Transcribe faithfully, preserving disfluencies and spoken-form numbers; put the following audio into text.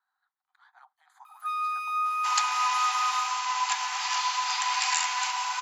Alors, une fois qu'on a dit ça,